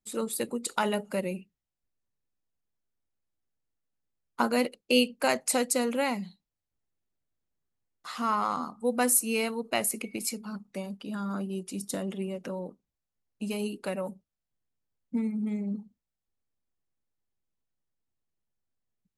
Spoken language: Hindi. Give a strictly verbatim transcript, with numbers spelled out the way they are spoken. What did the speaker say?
दूसरा उससे कुछ अलग करे। अगर एक का अच्छा चल रहा है, हाँ वो बस ये है, वो पैसे के पीछे भागते हैं कि हाँ ये चीज चल रही है तो यही करो। हम्म हम्म।